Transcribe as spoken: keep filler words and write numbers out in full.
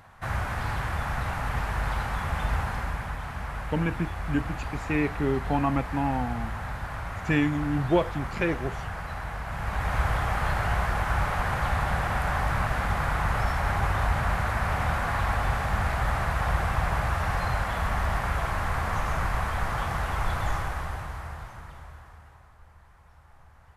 Comme les, pe- le petit P C que, qu'on a maintenant, c'est une boîte, une très grosse.